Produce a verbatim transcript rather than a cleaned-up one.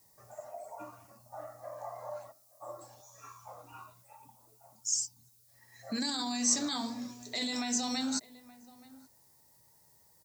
Não, esse não. Ele é mais ou menos.